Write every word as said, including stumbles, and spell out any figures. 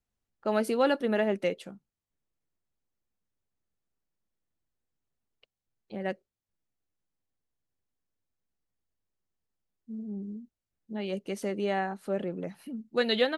Como decís vos, lo primero es el techo. Y ahora- Mm, No, y es que ese día fue horrible. Bueno, yo no